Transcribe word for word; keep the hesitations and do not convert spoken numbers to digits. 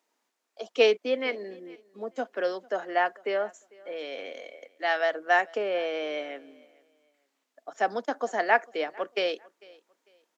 Es que tienen muchos productos lácteos, eh, la verdad que, o sea, muchas cosas lácteas, porque